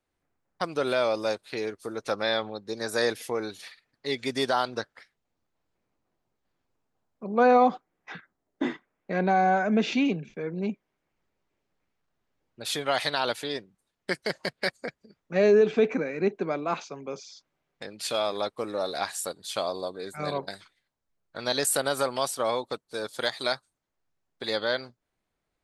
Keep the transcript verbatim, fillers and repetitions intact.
الحمد لله، والله بخير، كله تمام والدنيا زي الفل. ايه الجديد عندك؟ والله اه يعني ماشيين فاهمني. ماشيين رايحين على فين؟ ما هي دي الفكرة، يا ريت تبقى الأحسن بس. ان شاء الله كله على الاحسن، ان شاء الله باذن يا رب. الله. انا لسه نازل مصر اهو، كنت في رحله في اليابان.